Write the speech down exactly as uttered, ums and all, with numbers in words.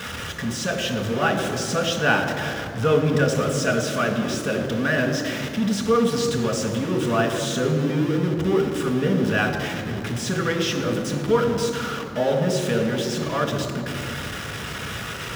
conception of life is such that, though he does not satisfy the aesthetic demands, he discloses to us a view of life so new and important for men that, in consideration of its importance, all his failures as an artist become